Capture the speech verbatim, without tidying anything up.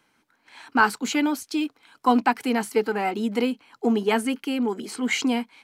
Má zkušenosti, kontakty na světové lídry, umí jazyky, mluví slušně,